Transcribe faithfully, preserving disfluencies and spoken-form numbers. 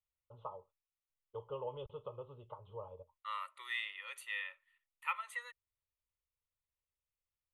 很少有割螺面是真的自己赶出来的。啊，对，而且他们现在